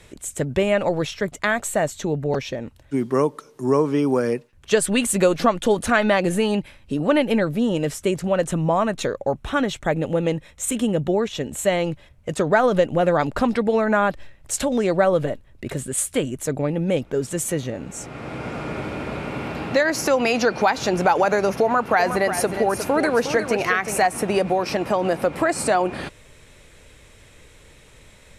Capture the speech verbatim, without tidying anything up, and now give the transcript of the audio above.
It's to ban or restrict access to abortion. We broke Roe v. Wade. Just weeks ago, Trump told Time magazine he wouldn't intervene if states wanted to monitor or punish pregnant women seeking abortion, saying it's irrelevant whether I'm comfortable or not. It's totally irrelevant because the states are going to make those decisions. There are still major questions about whether the former president, former president supports, supports further restricting, further restricting access to the abortion pill mifepristone.